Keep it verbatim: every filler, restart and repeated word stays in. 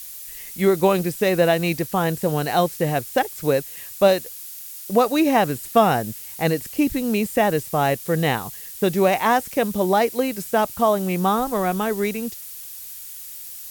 You were going to say that I need to find someone else to have sex with, but what we have is fun, and it's keeping me satisfied for now. So do I ask him politely to stop calling me Mom, or am I reading